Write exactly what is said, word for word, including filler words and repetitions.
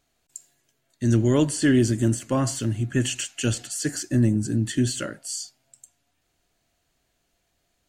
In the World Series against Boston, he pitched just six innings in two starts.